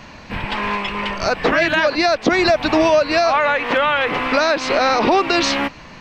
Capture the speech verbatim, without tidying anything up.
Uh, three, three left. Wall, yeah, three left of the wall, yeah. All right, all right. Flash, uh, Hundit.